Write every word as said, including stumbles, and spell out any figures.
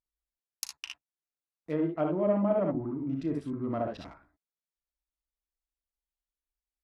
Ei alwora mar Rambulu nitie sulwe marachar.